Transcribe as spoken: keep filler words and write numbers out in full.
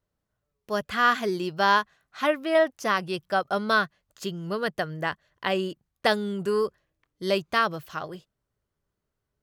ꯄꯣꯊꯥꯍꯜꯂꯤꯕ herbal ꯆꯥꯒꯤ ꯀꯞ ꯑꯃ ꯆꯤꯡꯕ ꯃꯇꯝꯗ ꯑꯩ ꯇꯪꯗꯨ ꯂꯩꯇꯥꯕ ꯐꯥꯎꯏ ꯫